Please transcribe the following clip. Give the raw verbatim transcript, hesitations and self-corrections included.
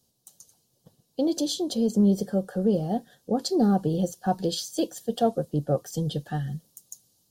In addition to his musical career, Watanabe has published six photography books in Japan.